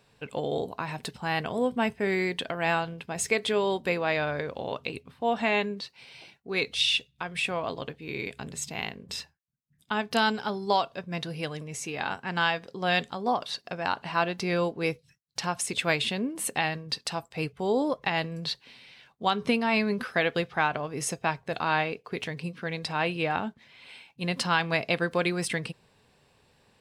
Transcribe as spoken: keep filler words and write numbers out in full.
at all. I have to plan all of my food around my schedule, B Y O, or eat beforehand, which I'm sure a lot of you understand. I've done a lot of mental healing this year, and I've learned a lot about how to deal with tough situations and tough people. And one thing I am incredibly proud of is the fact that I quit drinking for an entire year in a time where everybody was drinking.